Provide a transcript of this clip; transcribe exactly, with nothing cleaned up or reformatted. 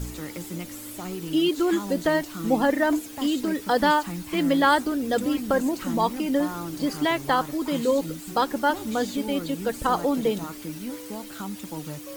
ईद उल फितर, मुहर्रम, ईद उल अधा ते मिलाद उन नबी प्रमुख मौके न जिसलै टापू दे लोक बक्ख-बक्ख मस्जिदें च कट्ठा होंदे न।